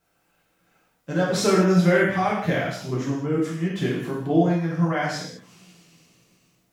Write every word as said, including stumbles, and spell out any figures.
An episode of this very podcast was removed from YouTube for bullying and harassing.